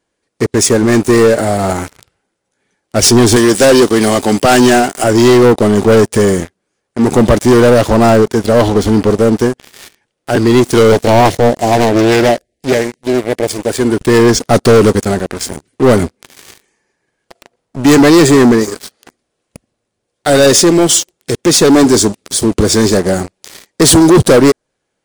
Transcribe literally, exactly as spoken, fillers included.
especialmente a, al señor secretario que hoy nos acompaña, a Diego, con el cual este, hemos compartido largas jornadas de trabajo que son importantes, al ministro de Trabajo, a Ana Rivera, y a la representación de ustedes, a todos los que están acá presentes. Bueno, bienvenidos y bienvenidos. Agradecemos especialmente su, su presencia acá. Es un gusto abrir